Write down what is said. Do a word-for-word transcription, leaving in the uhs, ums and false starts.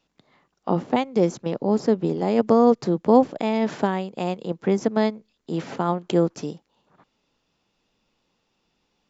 offenders may also be liable to both a fine and imprisonment if found guilty